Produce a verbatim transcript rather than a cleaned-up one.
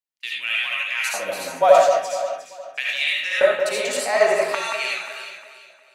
Did when I wanted to ask them some questions. At the end there, the teacher just added a copy